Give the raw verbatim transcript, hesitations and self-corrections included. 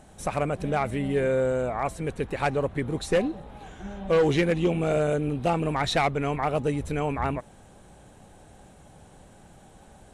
صحراء ما تنباع في عاصمة الاتحاد الأوروبي بروكسل، وجينا اليوم نتضامنوا مع شعبنا ومع قضيتنا ومع